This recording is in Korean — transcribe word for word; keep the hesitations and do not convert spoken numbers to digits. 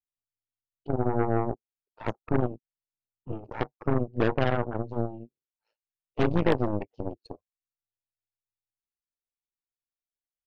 어, 가끔, 음, 가끔 내가 완전히 애기가 된 느낌 있죠.